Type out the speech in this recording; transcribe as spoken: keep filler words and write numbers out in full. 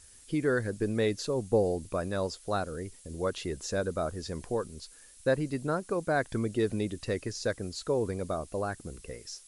Peter had been made so bold by Nell's flattery and what she had said about his importance that he did not go back to McGivney to take his second scolding about the Lackman case.